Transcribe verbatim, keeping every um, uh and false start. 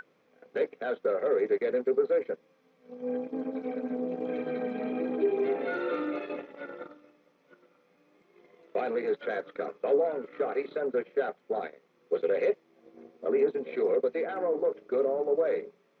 Dick has to hurry to get into position. Finally, his chance comes. A long shot. He sends a shaft flying. Was it a hit? Well, he isn't sure, but the arrow looked good all the way.